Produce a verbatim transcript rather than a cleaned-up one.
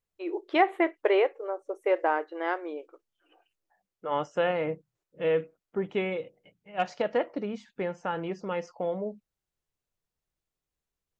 E o que é ser preto na sociedade, né, amigo? Nossa, é, é porque acho que é até triste pensar nisso, mas como